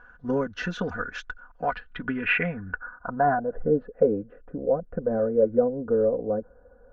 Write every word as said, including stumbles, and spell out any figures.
Lord Chislehurst ought to be ashamed, a man of his age, to want to marry a young girl like